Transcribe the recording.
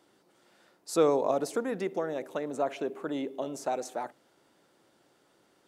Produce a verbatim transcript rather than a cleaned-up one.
So uh, distributed deep learning, I claim, is actually a pretty unsatisfactory